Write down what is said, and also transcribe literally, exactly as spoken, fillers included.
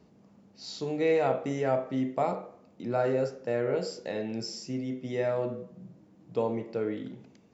Sungei Api Api Park Elias Terrace and C D P L Dormitory